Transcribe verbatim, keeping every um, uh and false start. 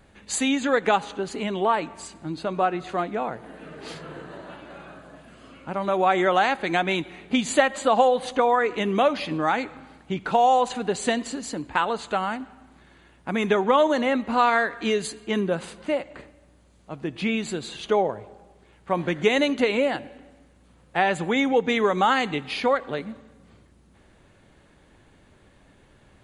Caesar Augustus in lights on somebody's front yard. I don't know why you're laughing. I mean, he sets the whole story in motion, right? He calls for the census in Palestine. I mean, the Roman Empire is in the thick of the Jesus story, from beginning to end, as we will be reminded shortly.